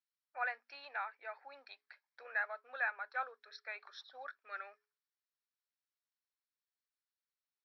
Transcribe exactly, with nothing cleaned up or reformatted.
Valentina ja Hundik tunnevad mõlemad jalutuskäigust suurt mõnu.